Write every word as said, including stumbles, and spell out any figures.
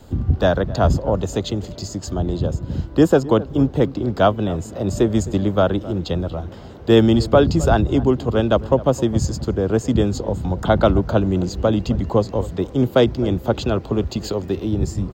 directors or the Section fifty-six managers. This has got impact in governance and service delivery in general. The municipalities are unable to render proper services to the residents of Mokaka local municipality because of the infighting and factional politics of the A N C.